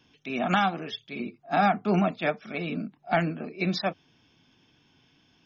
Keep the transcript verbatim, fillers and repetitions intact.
anavristi, uh, too much of rain and insufficient